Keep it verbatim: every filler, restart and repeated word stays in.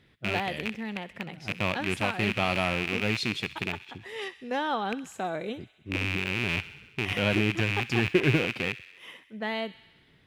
Okay. Bad internet connection. I thought I'm you were sorry. talking about our relationship connection. No, I'm sorry. No, no, no. I need to do. Okay. Bad